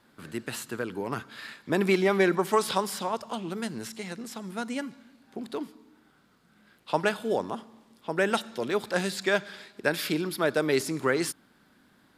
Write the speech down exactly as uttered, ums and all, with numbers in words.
De beste velgående. Men William Wilberforce, han sa at alle mennesker har den samme verdien. Punktum. Han ble hånet. Han ble latterliggjort. Jeg husker i den film som heter Amazing Grace,